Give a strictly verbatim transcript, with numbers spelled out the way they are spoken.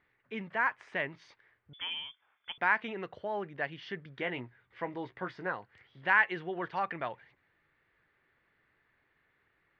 in that sense, backing in the quality that he should be getting from those personnel. That is what we're talking about.